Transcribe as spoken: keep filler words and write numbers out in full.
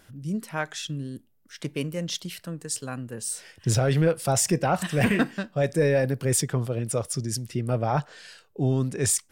Windhagschen Stipendienstiftung des Landes. Das habe ich mir fast gedacht, weil heute eine Pressekonferenz auch zu diesem Thema war. Und es